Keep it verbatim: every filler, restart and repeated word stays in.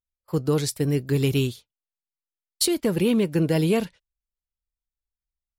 художественных галерей. Все это время гондольер